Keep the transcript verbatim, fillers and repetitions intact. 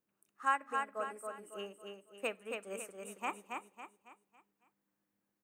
हर Bengali की एक favourite recipe है।